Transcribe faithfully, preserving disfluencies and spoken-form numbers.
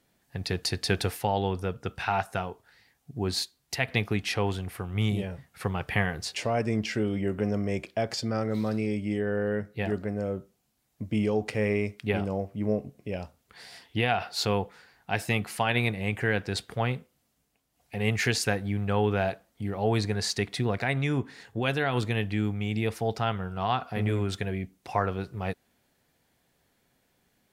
and to to to, to follow the the path that was technically chosen for me, yeah. from my parents. Tried and true. You're gonna make X amount of money a year. Yeah. You're gonna be okay. Yeah. You know, you won't. Yeah. Yeah. So I think finding an anchor at this point, an interest that you know that you're always going to stick to. Like I knew whether I was going to do media full time or not, I mm-hmm. knew it was going to be part of it, my